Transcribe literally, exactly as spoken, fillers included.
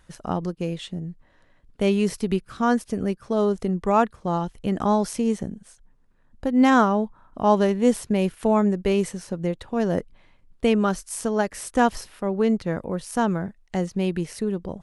this obligation. They used to be constantly clothed in broadcloth in all seasons. But now, although this may form the basis of their toilet, they must select stuffs for winter or summer as may be suitable.